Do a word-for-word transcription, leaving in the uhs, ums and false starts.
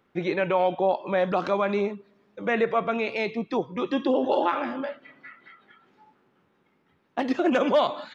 Pergi nak dongkok main belah kawan ni. Sampai lepas panggil eh tutuh. Duk tutuh orang-orang lah. Ada nama.